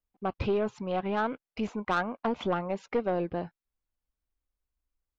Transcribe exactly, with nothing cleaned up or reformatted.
Matthäus Merian diesen Gang als langes Gewölbe.